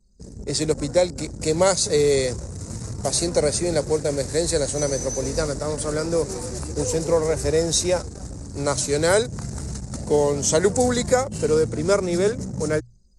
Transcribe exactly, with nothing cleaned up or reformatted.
Es el hospital que, que más eh, pacientes recibe en la puerta de emergencia en la zona metropolitana. Estamos hablando de un centro de referencia nacional con salud pública, pero de primer nivel, con